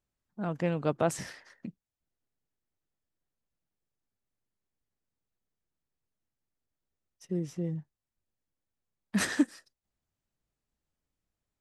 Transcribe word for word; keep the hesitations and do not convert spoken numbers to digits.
Aunque nunca pase. Sí, sí.